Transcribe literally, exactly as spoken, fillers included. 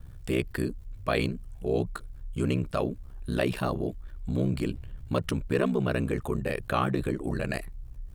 தேக்கு, pine, okay, யுனிங்தௌ, லைஹாவோ, மூங்கில் மற்றும் பிரம்பு மரங்கள் கொண்ட காடுகள் உள்ளன.